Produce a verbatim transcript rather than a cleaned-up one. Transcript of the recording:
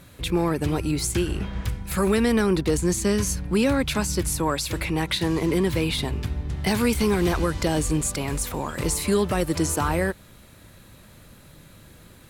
more than what you see. For women-owned businesses, we are a trusted source for connection and innovation. Everything our network does and stands for is fueled by the desire